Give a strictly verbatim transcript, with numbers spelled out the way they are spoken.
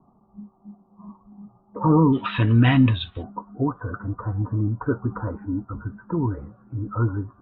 Paul Fernandes' book also contains an interpretation of the stories in Ovid's